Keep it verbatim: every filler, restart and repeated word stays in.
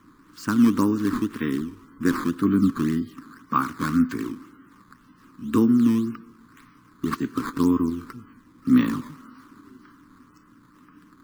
Psalmul douăzeci și trei, versetul unu, partea unu. Domnul este păstorul meu.